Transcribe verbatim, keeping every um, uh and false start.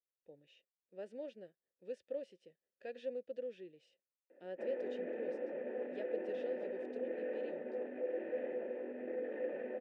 помощь. Возможно, вы спросите, как же мы подружились? А ответ очень прост. Я поддержал его в трудный период.